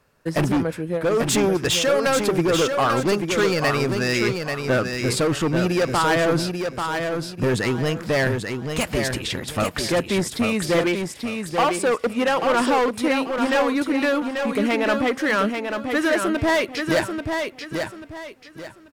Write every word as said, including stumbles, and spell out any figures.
And if you go to the show notes, if you go to our link tree in any of the the social media bios, there's a link there. Get these t-shirts, folks. Get these tees, baby. Also, if you don't want a whole tee, you know what you can do? You can hang it on Patreon. Visit us on the page. Visit us on the page. Yeah.